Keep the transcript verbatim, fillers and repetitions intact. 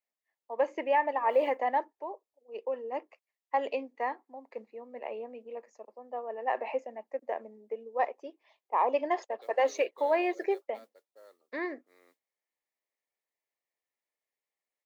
هو بس بيعمل عليها تنبؤ ويقول لك هل أنت ممكن في يوم من الأيام ييجي لك السرطان ده والّا لأ، بحيث إنك تبدأ من دلوقتي تعالج نفسك، فده تستخدم شيء الأدوية كويس جدًا. بتاعتك فعلًا. إمم. إمم.